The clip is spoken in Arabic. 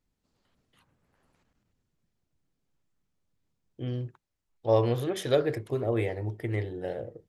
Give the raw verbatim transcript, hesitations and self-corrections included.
امم هو ما اظنش درجة الكون قوي، يعني ممكن